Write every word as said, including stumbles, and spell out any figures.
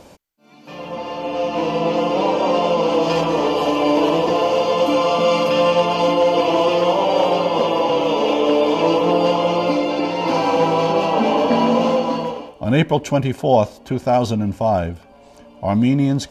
On April twenty-fourth, two thousand five, Armenians